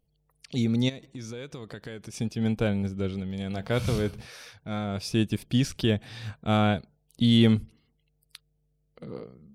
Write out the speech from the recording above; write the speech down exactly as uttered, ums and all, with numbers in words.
И мне из-за этого какая-то сентиментальность даже на меня накатывает, э, все эти вписки. Э, и э,